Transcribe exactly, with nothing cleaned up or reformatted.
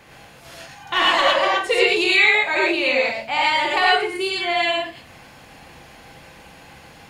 To here or here? And I can't wait to see them.